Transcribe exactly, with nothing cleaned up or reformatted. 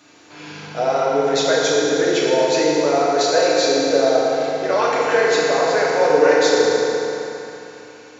uh, with respect to individual or team uh, mistakes. And uh, you know, I give credit to Barnsley. I thought they were excellent.